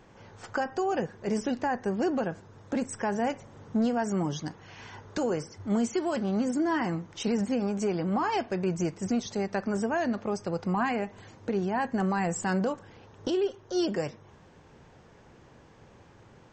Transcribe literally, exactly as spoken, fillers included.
в которых результаты выборов предсказать невозможно. То есть мы сегодня не знаем, через две недели Майя победит, извините, что я так называю, но просто вот Майя приятно, Майя Санду, или Игорь.